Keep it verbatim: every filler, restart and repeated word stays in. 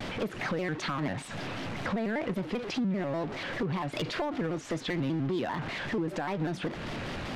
is Claire Thomas. Claire is a fifteen-year-old who has a twelve-year-old sister named Leah, who was diagnosed with